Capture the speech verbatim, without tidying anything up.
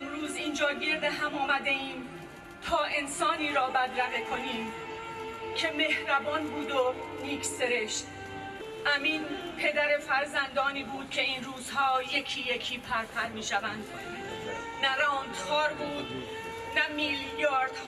روز اینجا گرد هم آمده ایم تا انسانی را بدرقه کنیم که مهربان بود و نیک سرشت. امین پدر فرزندانی بود که این روزها یکی یکی پرپر می شوند. نه راندخوار بود، نه میلیارد